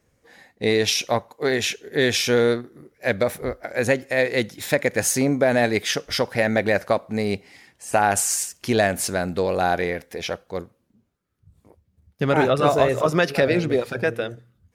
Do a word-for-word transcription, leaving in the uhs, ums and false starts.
És, és, és ebbe, ez egy, egy fekete színben elég so, sok helyen meg lehet kapni százkilencven dollárért, és akkor... Ja, mert hát az, az, az, az, az megy kevésbé a fekete?